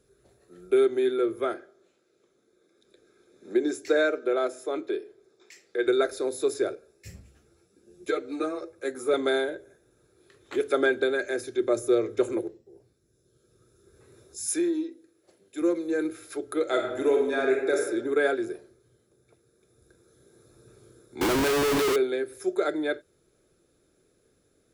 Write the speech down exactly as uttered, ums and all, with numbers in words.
deux mille vingt. Ministère de la Santé et de l'Action sociale jot na examen yi xamante ne Institut Pasteur jox na ko si juróom-ñeent fukk ak juróom-ñaari test yi ñu réalisé man na leen ne fukk ak ñett